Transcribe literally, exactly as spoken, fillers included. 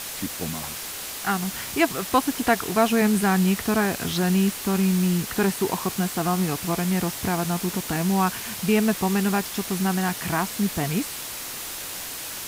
si pomáhať. Áno. Ja v podstate tak uvažujem za niektoré ženy, s ktorými, ktoré sú ochotné sa veľmi otvorene rozprávať na túto tému a vieme pomenovať, čo to znamená krásny penis.